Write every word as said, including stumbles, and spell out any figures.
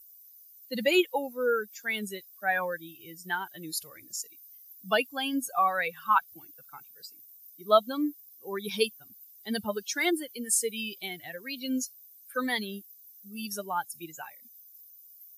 The debate over transit priority is not a new story in the city. Bike lanes are a hot point of controversy. You love them or you hate them, and the public transit in the city and outer regions, for many, leaves a lot to be desired.